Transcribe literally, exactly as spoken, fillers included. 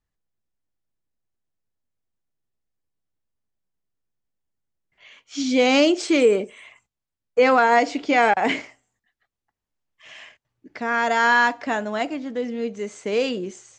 Gente, eu acho que a. Caraca, não é que é de dois mil e dezesseis?